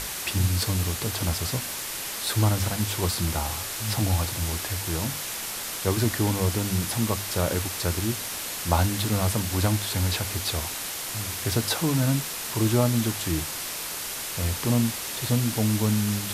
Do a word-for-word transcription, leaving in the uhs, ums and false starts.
빈손으로 떨쳐나서서 수많은 사람이 죽었습니다. 성공하지도 못했고요. 여기서 교훈을 얻은 선각자, 애국자들이 만주로 나서 무장투쟁을 시작했죠. 그래서 처음에는 부르주아 민족주의 또는 조선 봉건